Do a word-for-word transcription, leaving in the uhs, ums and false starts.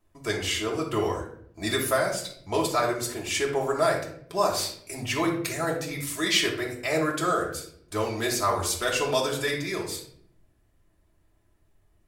Then shill the door. Need it fast? Most items can ship overnight. Plus, enjoy guaranteed free shipping and returns. Don't miss our special Mother's Day deals.